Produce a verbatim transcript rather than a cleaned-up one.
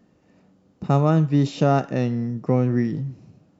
Pawan Vishal and Gauri